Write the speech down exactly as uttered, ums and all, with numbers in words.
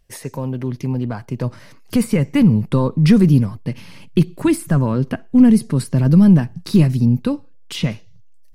secondo l'ultimo dibattito, che si è tenuto giovedì notte. E questa volta una risposta alla domanda chi ha vinto c'è.